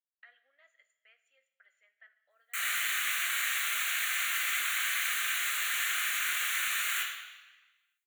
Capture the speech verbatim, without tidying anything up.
Algunas especies presentan órganos